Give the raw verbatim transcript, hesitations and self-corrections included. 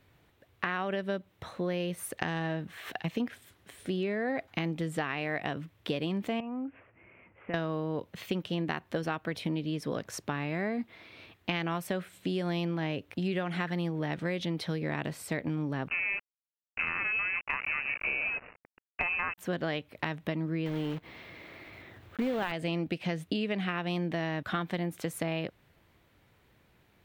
out of a place of, I think, fear and desire of getting things. So thinking that those opportunities will expire, and also feeling like you don't have any leverage until you're at a certain level. That's what like I've been really realizing, because even having the confidence to say,